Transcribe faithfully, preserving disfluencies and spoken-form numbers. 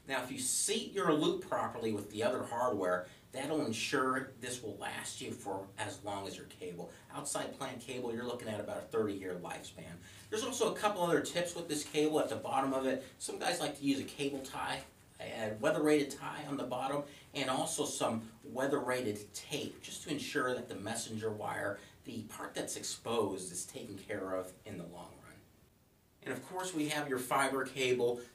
Now, if you seat your loop properly with the other hardware, that'll ensure this will last you for as long as your cable. Outside plant cable, you're looking at about a thirty year lifespan. There's also a couple other tips with this cable at the bottom of it. Some guys like to use a cable tie, a weather-rated tie on the bottom, and also some weather-rated tape, just to ensure that the messenger wire, the part that's exposed, is taken care of in the long run. And of course we have your fiber cable.